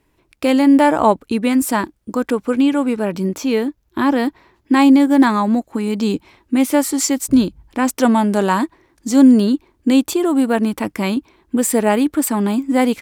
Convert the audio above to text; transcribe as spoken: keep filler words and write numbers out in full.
calendar of इभेन्ट्सआ गथ'फोरनि रबिबार दिन्थियो आरो नायनो गोनाङाव मख'यो दि मेसाचुसेट्सनि राष्ट्रमंडलआ जुननि नैथि रबिबारनि थाखाय बोसोरारि फोसावनाय जारि